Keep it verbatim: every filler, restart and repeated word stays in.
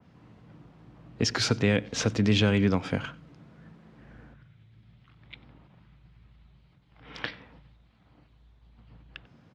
Est-ce que ça t'est ça t'est déjà arrivé d'en faire?